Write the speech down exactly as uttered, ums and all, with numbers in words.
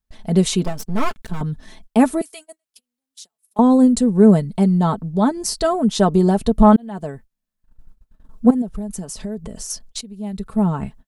And if she does not come, everything in the kingdom shall fall into ruin, and not one stone shall be left upon another." When the princess heard this, she began to cry,